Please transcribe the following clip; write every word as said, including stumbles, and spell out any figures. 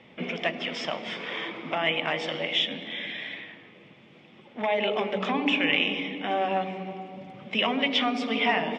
Protect yourself by isolation. While on the contrary, uh, the only chance we have